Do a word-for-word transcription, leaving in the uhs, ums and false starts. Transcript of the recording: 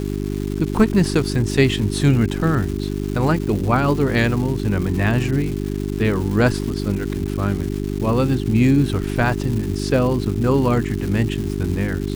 The quickness of sensation soon returns, and like the wilder animals in a menagerie, they are restless under confinement, while others muse or fatten in cells of no larger dimensions than theirs.